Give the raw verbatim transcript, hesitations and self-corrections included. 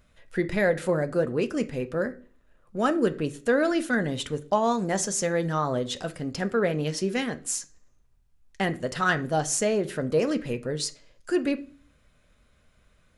Prepared for a good weekly paper, one would be thoroughly furnished with all necessary knowledge of contemporaneous events, and the time thus saved from daily papers could be